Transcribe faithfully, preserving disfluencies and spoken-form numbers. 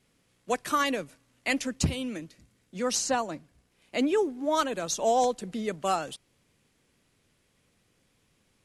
what kind of entertainment you're selling. And you wanted us all to be abuzz.